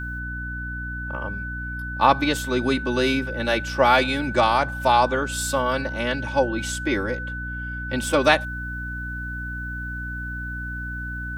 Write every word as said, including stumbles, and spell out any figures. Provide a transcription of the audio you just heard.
Um, obviously, we believe in a triune God, Father, Son, and Holy Spirit. And so that